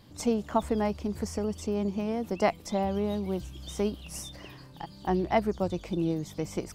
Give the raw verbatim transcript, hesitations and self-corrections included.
Tea, coffee making facility in here, the decked area with seats, and everybody can use this. It's